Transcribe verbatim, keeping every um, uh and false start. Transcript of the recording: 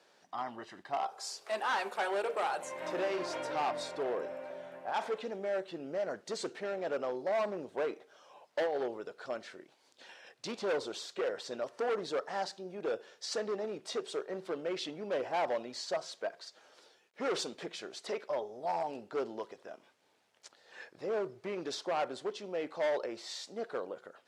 I'm Richard Cox. And I'm Carlota Broads. Today's top story. African American men are disappearing at an alarming rate all over the country. Details are scarce, and authorities are asking you to send in any tips or information you may have on these suspects. Here are some pictures. Take a long, good look at them. They are being described as what you may call a snicker licker.